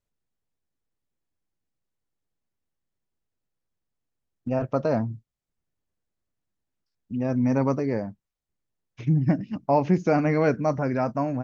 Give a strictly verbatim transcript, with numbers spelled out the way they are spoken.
यार पता है। यार मेरा पता क्या है। ऑफिस से आने के बाद इतना थक जाता हूँ